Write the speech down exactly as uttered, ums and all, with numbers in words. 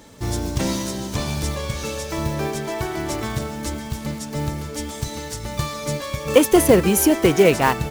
Este servicio te llega